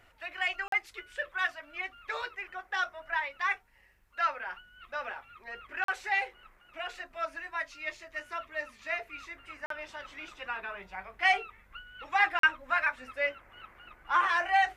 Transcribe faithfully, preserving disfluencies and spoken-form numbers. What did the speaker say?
Te grajdołeczki, przepraszam, nie tu, tylko tam poprawię, tak? Dobra, dobra. Proszę, proszę pozrywać jeszcze te sople z drzew i szybciej zawieszać liście na gałęziach, okej? Okay? Uwaga, uwaga wszyscy! Aha, ref,